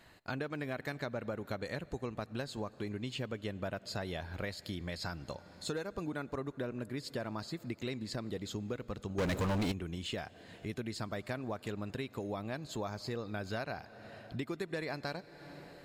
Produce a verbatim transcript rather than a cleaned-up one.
Anda mendengarkan kabar baru K B R pukul empat belas waktu Indonesia bagian Barat, saya Reski Mesanto. Saudara, penggunaan produk dalam negeri secara masif diklaim bisa menjadi sumber pertumbuhan ekonomi Indonesia. Itu disampaikan Wakil Menteri Keuangan Suhasil Nazara. Dikutip dari Antara,